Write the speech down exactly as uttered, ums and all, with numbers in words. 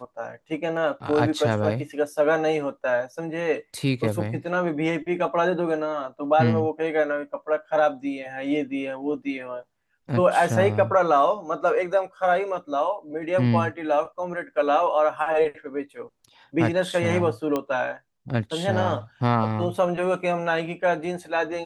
होता है, ठीक है ना। कोई भी अच्छा कस्टमर भाई। किसी का सगा नहीं होता है, समझे। ठीक तो है उसको भाई। कितना भी वीआईपी कपड़ा दे दोगे ना, तो बाद में हम्म। वो कहेगा ना कि कपड़ा खराब दिए हैं, ये दिए हैं, वो दिए हैं। तो अच्छा। ऐसा ही कपड़ा लाओ, मतलब एकदम खराई मत लाओ, मीडियम हम्म। क्वालिटी लाओ, कम रेट का लाओ और हाई रेट पे बेचो। बिजनेस का अच्छा। यही वसूल होता है, समझे अच्छा। ना। अब तुम हाँ। समझोगे कि हम नाइकी का जीन्स ला देंगे